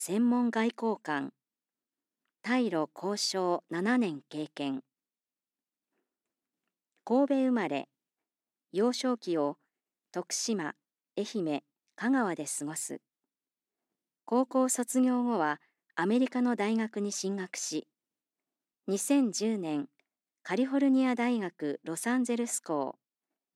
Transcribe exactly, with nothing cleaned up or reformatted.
専門外交官、対露交渉ななねん経験。神戸生まれ、幼少期を徳島、愛媛、香川で過ごす。高校卒業後はアメリカの大学に進学し、にせんじゅうねんカリフォルニア大学ロサンゼルス校